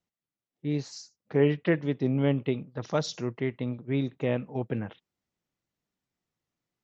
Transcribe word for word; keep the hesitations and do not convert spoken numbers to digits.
He is credited with inventing the first rotating wheel can opener.